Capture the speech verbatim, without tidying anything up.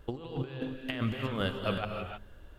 a little bit ambivalent about